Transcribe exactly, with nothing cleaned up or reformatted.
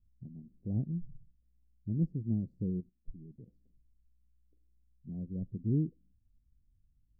and then flatten, and this is now saved to your disk. Now all you have to do